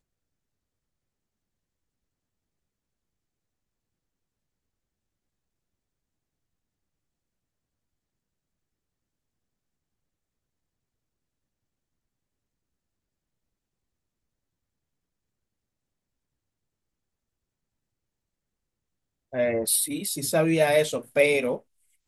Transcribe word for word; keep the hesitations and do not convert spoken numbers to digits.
Eh, sí, sí sabía eso, pero